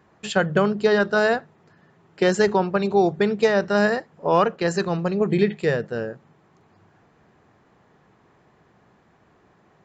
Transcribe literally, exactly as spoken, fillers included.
Shut down किया जाता है, कैसे कंपनी को ओपन किया जाता है और कैसे कंपनी को डिलीट किया जाता है।